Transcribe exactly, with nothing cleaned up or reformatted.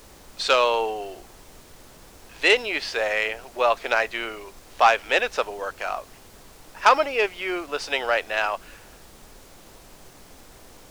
So then you say, well, can I do five minutes of a workout? How many of you listening right now